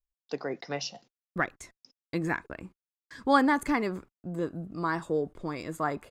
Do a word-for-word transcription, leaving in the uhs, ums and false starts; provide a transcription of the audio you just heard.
the Great Commission. Right. Exactly. Well, and that's kind of the my whole point is like,